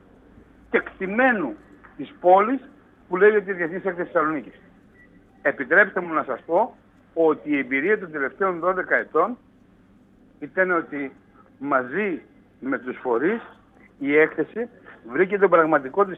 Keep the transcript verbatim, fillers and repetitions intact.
κεκτημένου της πόλης που λέγεται Διεθνής Έκθεση Θεσσαλονίκης. Επιτρέψτε μου να σας πω ότι η εμπειρία των τελευταίων δώδεκα ετών ήταν ότι μαζί με τους φορείς η έκθεση βρήκε τον πραγματικό της